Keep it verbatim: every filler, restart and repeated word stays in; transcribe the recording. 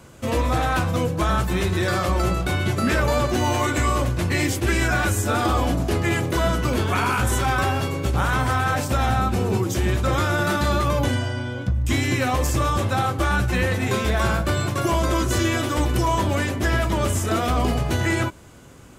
Do pavilhão, meu orgulho, inspiração, e quando passa, arrasta a multidão, que ao som da bateria, conduzindo com muita emoção.